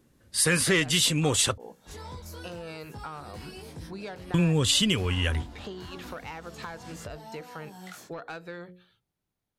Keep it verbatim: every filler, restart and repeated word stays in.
先生自身もおっしゃった。運を死に追いやり、